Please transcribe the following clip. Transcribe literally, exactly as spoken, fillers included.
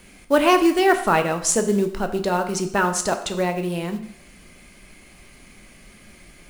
"What have you there, Fido?" said the new puppy dog as he bounced up to Raggedy Ann.